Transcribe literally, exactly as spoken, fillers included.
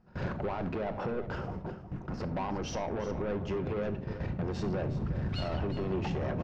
wide gap hook. It's a Bomber saltwater grade jig head, and this is a uh, Houdini shad.